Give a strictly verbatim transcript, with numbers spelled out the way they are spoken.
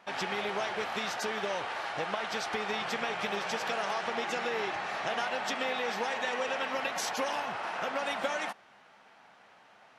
Jamili right with these two though. It might just be the Jamaican who's just got a half a metre lead. And Adam Jamili is right there with him and running strong and running very